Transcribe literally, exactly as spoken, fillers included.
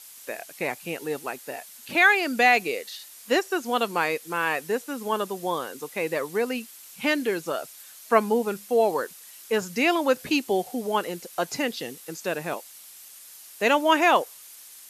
that. Okay, I can't live like that. Carrying baggage. This is one of my, my, this is one of the ones, okay, that really hinders us from moving forward, is dealing with people who want in- attention instead of help. They don't want help.